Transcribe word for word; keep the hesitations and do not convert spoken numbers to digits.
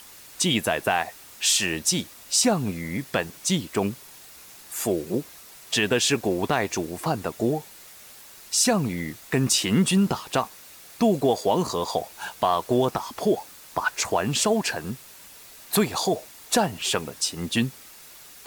记载在《史记·项羽本纪》中。釜指的是古代煮饭的锅。项羽跟秦军打仗，渡过黄河后，把锅打破，把船烧沉，最后战胜了秦军。